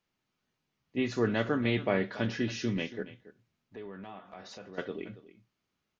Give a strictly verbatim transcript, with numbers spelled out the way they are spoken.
These were never made by a country shoemaker; they were not, I said readily.